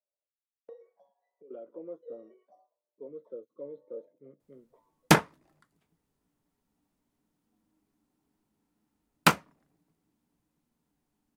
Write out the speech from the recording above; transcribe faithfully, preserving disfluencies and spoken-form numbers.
Hola, ¿cómo están? ¿Cómo estás? ¿Cómo estás? Mm, mm.